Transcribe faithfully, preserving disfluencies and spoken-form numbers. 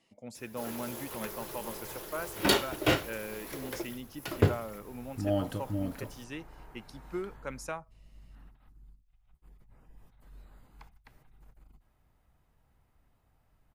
concédant moins de buts en restant fort dans sa surface. Euh, c'est une équipe qui va, euh, au moment de ses temps forts, concrétiser et qui peut, comme ça,